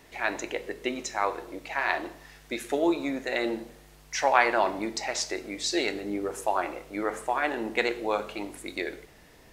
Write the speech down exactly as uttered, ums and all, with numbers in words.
can to get the detail that you can before you then try it on, you test it, you see, and then you refine it. You refine and get it working for you.